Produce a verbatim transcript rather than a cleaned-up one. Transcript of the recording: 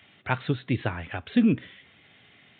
Praxis Design ครับซึ่ง